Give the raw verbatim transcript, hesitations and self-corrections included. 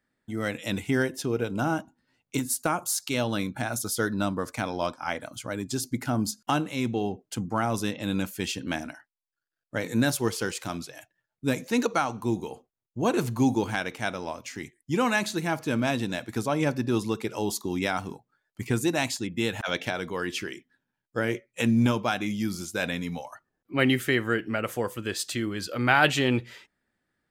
you're an adherent to it or not, it stops scaling past a certain number of catalog items, right? It just becomes unable to browse it in an efficient manner, right? And that's where search comes in. Like, think about Google. What if Google had a catalog tree? You don't actually have to imagine that, because all you have to do is look at old school Yahoo, because it actually did have a category tree, right? And nobody uses that anymore. My new favorite metaphor for this too is, imagine